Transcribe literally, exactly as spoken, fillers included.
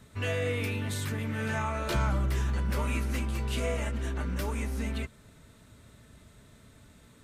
Scream it out loud. I know you think you can. I know you think you